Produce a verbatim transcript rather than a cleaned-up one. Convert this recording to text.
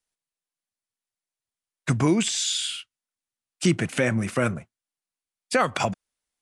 Caboose, keep it family friendly. It's our public.